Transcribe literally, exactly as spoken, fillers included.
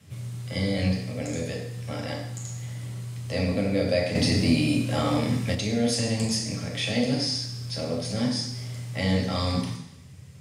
And we're going to move it like that. Then we're going to go back into the um, material settings and click shadeless, so it looks nice. And um,